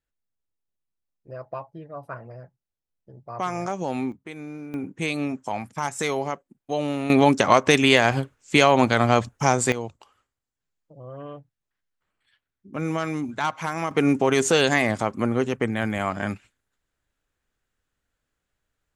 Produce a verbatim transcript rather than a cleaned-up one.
แนวป๊อปพี่พอฟังไหมครับเป็นป๊อปฟังครับเงี้ยผมเป็นเพลงของพาเซลครับวงวงจากออสเตรเลียครับเฟี้ยวเหมือนกันครับพาเซลอ๋อมันมันดาพังมาเป็นโปรดิวเซอร์ให้ครับมันก็จะเป็นแนวแนวนั้น